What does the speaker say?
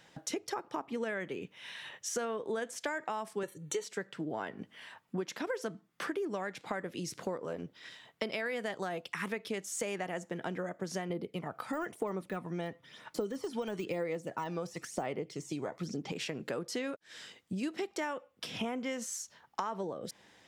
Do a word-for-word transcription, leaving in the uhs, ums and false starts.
TikTok popularity. So let's start off with District one, which covers a pretty large part of East Portland, an area that like advocates say that has been underrepresented in our current form of government. So this is one of the areas that I'm most excited to see representation go to. You picked out Candace Avalos.